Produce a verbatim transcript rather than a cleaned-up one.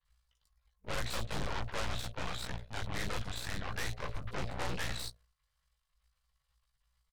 For example, our privacy policy has made us receive your data for twenty-one days.